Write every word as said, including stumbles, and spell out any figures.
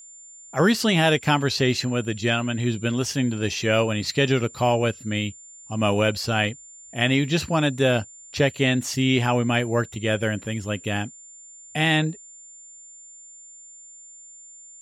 I recently had a conversation with a gentleman who's been listening to the show, and he scheduled a call with me on my website, and he just wanted to check in, see how we might work together and things like that. And